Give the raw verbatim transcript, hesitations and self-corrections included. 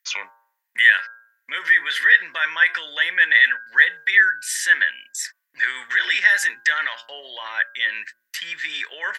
Yeah. Movie was written by Michael Lehman and Redbeard Simmons, who really hasn't done a whole lot in T V or